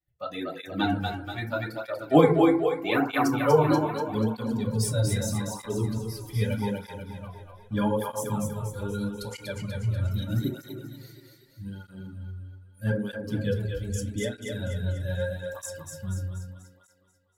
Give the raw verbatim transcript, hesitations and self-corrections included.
Det är inte, men, men, men vi tar vi tar oj, oj, oj, det är en ganska bra då måste jag få sälja samma produkt flera gånger. Jag har torskar från det hela tiden. Jag tycker att det finns principiellt